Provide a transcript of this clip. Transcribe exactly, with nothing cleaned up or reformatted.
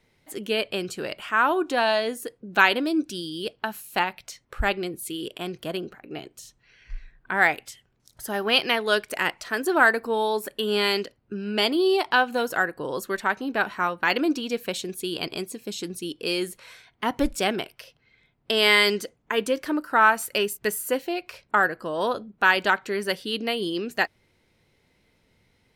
Let's get into it. How does vitamin D affect pregnancy and getting pregnant? All right. So I went and I looked at tons of articles, and many of those articles were talking about how vitamin D deficiency and insufficiency is epidemic. And I did come across a specific article by Doctor Zahid Naeem that